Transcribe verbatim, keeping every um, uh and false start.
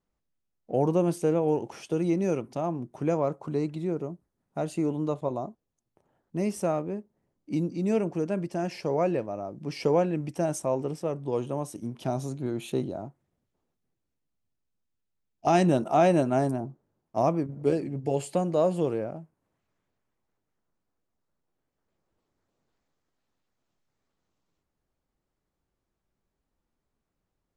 Orada mesela o kuşları yeniyorum, tamam mı? Kule var. Kuleye gidiyorum. Her şey yolunda falan. Neyse abi. İn, iniyorum kuleden, bir tane şövalye var abi. Bu şövalyenin bir tane saldırısı var. Dojlaması imkansız gibi bir şey ya. Aynen aynen aynen. Abi böyle bir boss'tan daha zor ya.